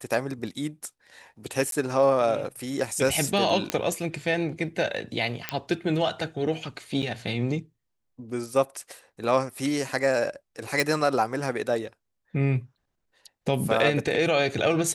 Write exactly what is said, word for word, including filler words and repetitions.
تتعمل بالايد، بتحس اللي هو مم. في احساس بتحبها بال اكتر اصلا، كفايه انك انت يعني حطيت من وقتك وروحك فيها، فاهمني؟ بالظبط. اللي هو في حاجه، الحاجه دي انا اللي عاملها بايديا. امم طب انت فبت... ايه رايك الاول بس